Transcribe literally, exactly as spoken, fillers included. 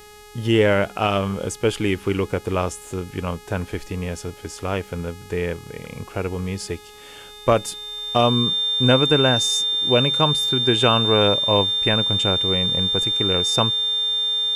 year, um, especially if we look at the last, uh, you know, ten, fifteen years of his life and the, the incredible music. But um, nevertheless, when it comes to the genre of piano concerto in, in particular, some